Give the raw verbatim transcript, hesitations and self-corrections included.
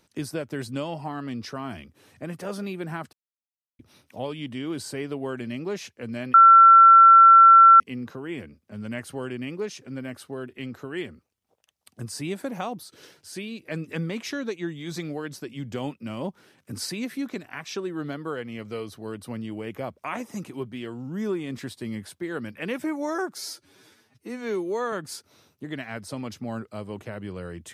is that there's no harm in trying. And it doesn't even have to. All you do is say the word in English and then in Korean, and the next word in English and the next word in Korean. And see if it helps. See, and, and make sure that you're using words that you don't know, and see if you can actually remember any of those words when you wake up. I think it would be a really interesting experiment. And if it works, if it works, you're going to add so much more uh, vocabulary to